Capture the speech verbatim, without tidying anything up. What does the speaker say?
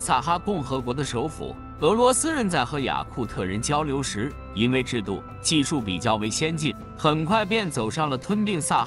萨哈共和国的首府。俄罗斯人在和雅库特人交流时，因为制度、技术比较为先进，很快便走上了吞并萨